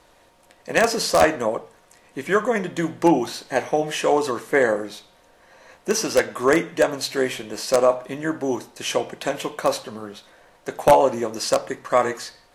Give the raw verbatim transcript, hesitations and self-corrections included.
And as a side note, if you're going to do booths at home shows or fairs, this is a great demonstration to set up in your booth to show potential customers the quality of the septic products